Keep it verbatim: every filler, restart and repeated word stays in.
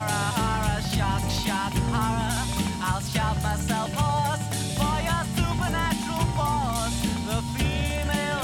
Horror, shock, shock, horror. I'll shout myself hoarse for your supernatural force. The female